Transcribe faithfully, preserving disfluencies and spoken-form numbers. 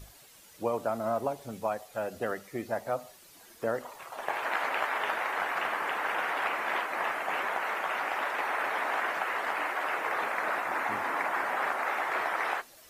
Well done, and I'd like to invite uh, Derek Cusack up. Derek.